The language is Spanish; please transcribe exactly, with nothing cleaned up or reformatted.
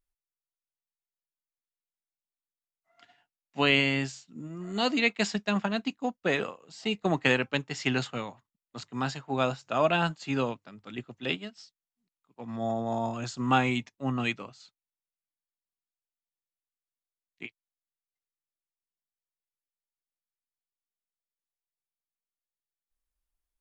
Pues, no diré que soy tan fanático, pero sí como que de repente sí los juego. Los que más he jugado hasta ahora han sido tanto League of Legends como Smite uno y dos. Sí.